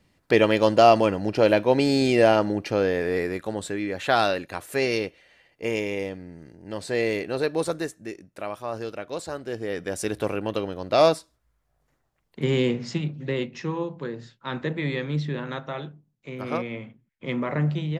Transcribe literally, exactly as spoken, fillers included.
pero me contaban, bueno, mucho de la comida, mucho de, de- de cómo se vive allá, del café. em, no sé, no sé, ¿vos antes de- trabajabas de otra cosa antes de, de hacer estos remotos que me contabas? Eh, sí, de hecho, pues antes vivía en mi ciudad natal, Ajá. eh, en Barranquilla.